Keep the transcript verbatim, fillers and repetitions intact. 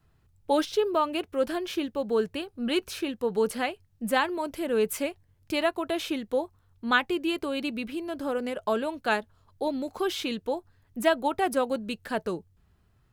পশ্চিমবঙ্গের প্রধান শিল্প বলতে মৃৎশিল্প বোঝায়, যার মধ্যে রয়েছে টেরাকোটা শিল্প, মাটি দিয়ে তৈরি বিভিন্ন ধরনের অলংকার ও মুখোশ শিল্প, যা গোটা জগৎ বিখ্যাত।